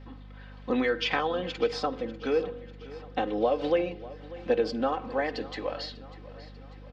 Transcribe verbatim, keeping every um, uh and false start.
When we are challenged with something good and lovely that is not granted to us,